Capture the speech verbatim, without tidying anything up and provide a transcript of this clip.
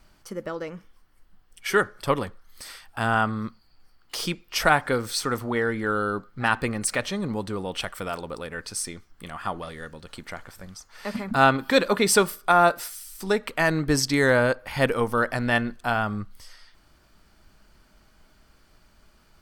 to the building. Sure, totally. Um, keep track of sort of where you're mapping and sketching, and we'll do a little check for that a little bit later to see, you know, how well you're able to keep track of things. Okay. Um, good. Okay, so uh, Flick and Bizdira head over, and then um,